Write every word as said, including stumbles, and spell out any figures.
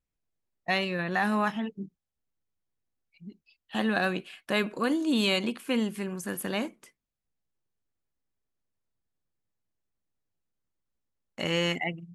ايوه، لا هو حلو. حلو قوي. طيب قولي، ليك في ال- في المسلسلات؟ آه